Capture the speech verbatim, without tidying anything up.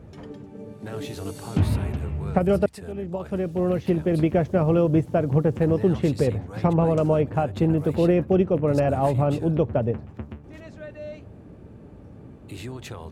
স্বাধীনতা ছেচল্লিশ বছরে পুরনো শিল্পের বিকাশ না হলেও বিস্তার ঘটেছে নতুন শিল্পের। সম্ভাবনাময় খাত চিহ্নিত করে পরিকল্পনা নেয়ার আহ্বান উদ্যোক্তাদের।